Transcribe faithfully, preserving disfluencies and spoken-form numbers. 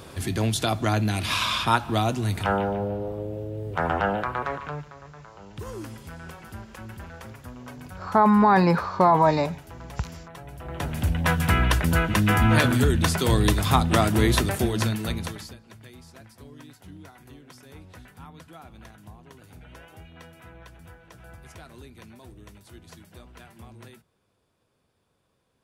if you don't stop riding that hot rod Lincoln. Хамали-хавали. I haven't heard the story of the hot rod race where the Fords and Lincolns were setting the pace. That story is true, I'm here to say. I was driving that Model A. It's got a Lincoln motor and it's really souped up, that Model A.